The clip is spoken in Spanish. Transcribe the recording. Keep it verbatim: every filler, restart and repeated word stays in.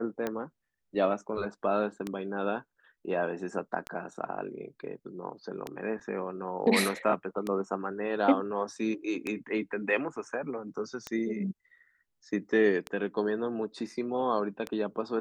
el tema, ya vas con la espada desenvainada y a veces atacas a alguien que pues, no se lo merece o no, o no estaba pensando de esa manera o no, sí, y, y, y tendemos a hacerlo. Entonces sí, sí te, te recomiendo muchísimo ahorita que ya pasó